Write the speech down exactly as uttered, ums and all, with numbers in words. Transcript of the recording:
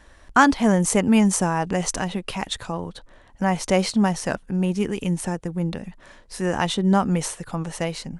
Aunt Helen sent me inside lest I should catch cold, and I stationed myself immediately inside the window so that I should not miss the conversation.